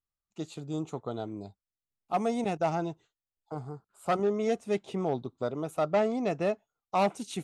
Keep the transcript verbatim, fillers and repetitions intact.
geçirdiğin çok önemli. Ama yine de hani hı hı, samimiyet ve kim oldukları. Mesela ben yine de altı